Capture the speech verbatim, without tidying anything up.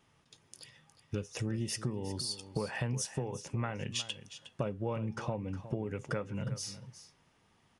The three schools were henceforth managed by one common Board of Governors.